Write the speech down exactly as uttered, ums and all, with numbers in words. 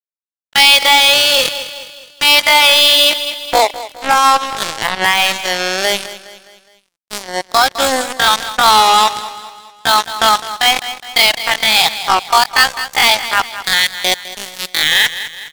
ไม่ได้ไม่ได้ปกป้องหรืออะไรเลยหนูก็ดูน้องๆน้องๆไปแต่แผนกเขาก็ตั้งใจทำงานเต็มที่นะ